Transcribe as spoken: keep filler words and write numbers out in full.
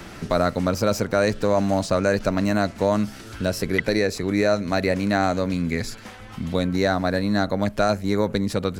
Para conversar acerca de esto vamos a hablar esta mañana con la secretaria de Seguridad, Marianina Domínguez. Buen día, Marianina, ¿cómo estás? Diego Penisoto te